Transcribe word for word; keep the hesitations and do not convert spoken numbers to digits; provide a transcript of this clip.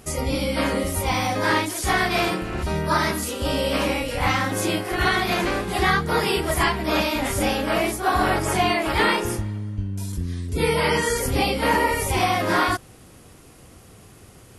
It's the news headlines are stunning. Once you hear, you're bound to come running. Cannot believe what's happening. Our Savior is born this very night. Newspapers, headlines.